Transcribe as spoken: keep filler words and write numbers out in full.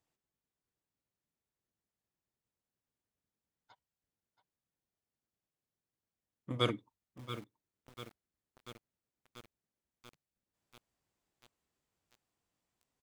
برجر برجر برجر برجر برجر